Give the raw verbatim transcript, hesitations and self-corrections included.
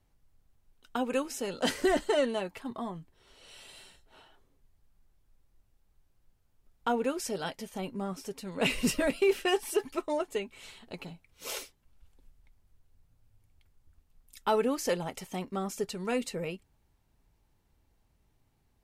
I would also... no, come on. I would also like to thank Masterton Rotary for supporting... Okay. I would also like to thank Masterton Rotary